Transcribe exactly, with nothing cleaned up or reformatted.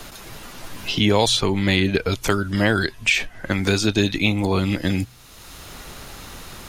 He also made a third marriage, and visited England in